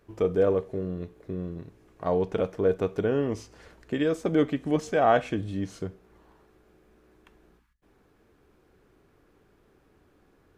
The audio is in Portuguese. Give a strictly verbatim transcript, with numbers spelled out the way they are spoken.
luta dela com, com a outra atleta trans. Queria saber o que que você acha disso.